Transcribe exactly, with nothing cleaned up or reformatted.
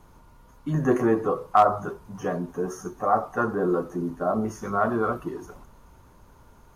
Il decreto Ad Gentes tratta dell'attività missionaria della Chiesa.